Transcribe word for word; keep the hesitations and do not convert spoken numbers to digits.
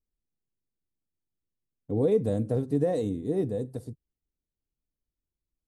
هو ايه ده؟ انت في ابتدائي؟ ايه ده انت في